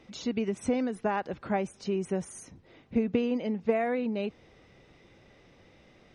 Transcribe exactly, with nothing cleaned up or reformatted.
should be the same as that of Christ Jesus, who being in very nature